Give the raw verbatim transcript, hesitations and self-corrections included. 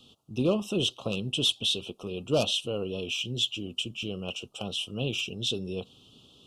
The authors claim to specifically address variations due to geometric transformations in the